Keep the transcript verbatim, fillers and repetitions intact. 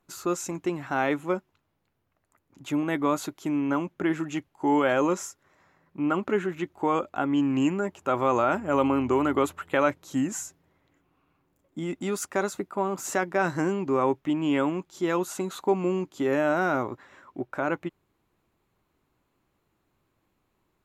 pessoas sentem raiva de um negócio que não prejudicou elas, não prejudicou a menina que tava lá, ela mandou o negócio porque ela quis, e, e os caras ficam se agarrando à opinião que é o senso comum, que é, ah, o cara pediu